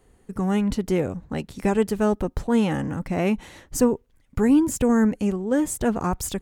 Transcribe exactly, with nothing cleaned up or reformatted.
going to do? Like, you got to develop a plan, okay? So brainstorm a list of obstacles